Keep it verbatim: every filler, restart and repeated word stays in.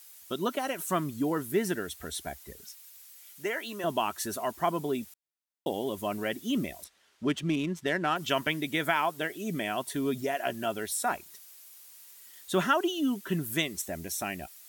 but look at it from your visitors' perspectives. Their email boxes are probably full of unread emails, which means they're not jumping to give out their email to yet another site. So how do you convince them to sign up?